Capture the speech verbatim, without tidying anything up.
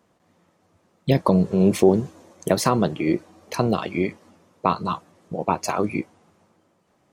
一共五款，有三文魚、吞拿魚、白鰾和八爪魚